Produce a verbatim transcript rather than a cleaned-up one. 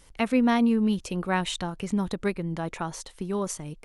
Every man you meet in Graustark is not a brigand, I trust, for your sake.